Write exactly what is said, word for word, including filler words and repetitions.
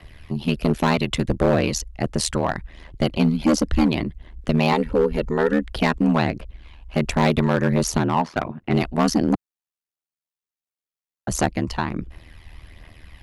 He confided to the boys at the store that, in his opinion, the man who had murdered Captain Wegg had tried to murder his son also, and it wasn't a second time.